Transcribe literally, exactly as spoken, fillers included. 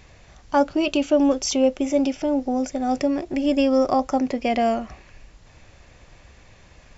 I'll create different moods to represent different worlds and ultimately they will all come together